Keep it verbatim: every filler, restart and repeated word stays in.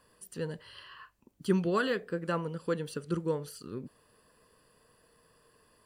Тем более, когда мы находимся в другом